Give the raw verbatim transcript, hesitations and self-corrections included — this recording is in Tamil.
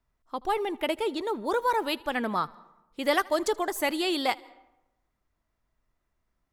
அப்பாயின்மெண்ட் கிடைக்க இன்னும் ஒரு வாரம் வெயிட் பண்ணணுமா? இதெல்லாம் கொஞ்சம் கூட சரியே இல்ல.